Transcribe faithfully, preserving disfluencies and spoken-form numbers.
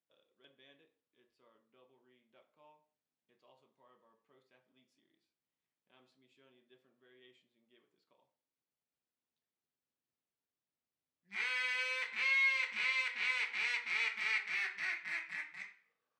uh, Red Bandit. It's our double reed duck call. It's also part of our Pro Staff Elite series. And I'm just going to be showing you different variations you can get with this call.